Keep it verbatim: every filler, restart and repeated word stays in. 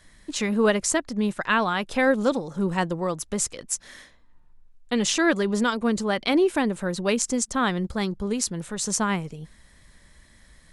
teacher who had accepted me for ally cared little who had the world's biscuits, and assuredly was not going to let any friend of hers waste his time in playing policeman for society.